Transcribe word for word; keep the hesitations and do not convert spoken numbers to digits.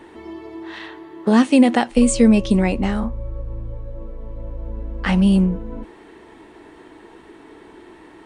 Laughing at that face you're making right now. I mean,